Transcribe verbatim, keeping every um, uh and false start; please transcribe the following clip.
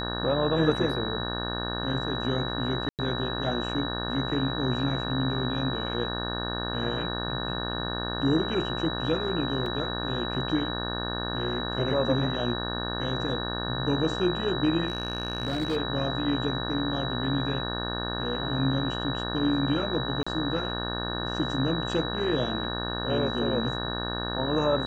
Ben o adamı evet, da çok evet. seviyorum. Evet, evet. Joker'de yani şu Joker'in orijinal filminde oynayan da o. Evet. Ee, doğru diyorsun. Çok güzel oynadı orada. Ee, kötü e, karakteri yani. Evet, evet. Babası da diyor beni ben de bazı iyi özelliklerim vardı. Beni de e, ondan üstün tutmalıydın diyor ama babasını da sırtından bıçaklıyor yani. Evet, evet. Onu da